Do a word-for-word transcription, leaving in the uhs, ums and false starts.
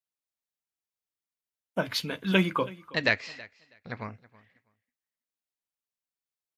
Εντάξει, ναι, λογικό. Εντάξει, λοιπόν.